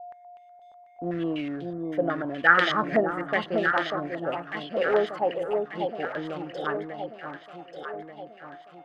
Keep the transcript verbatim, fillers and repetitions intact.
new phenomenon that happens, especially in fashion. It always takes people a long time.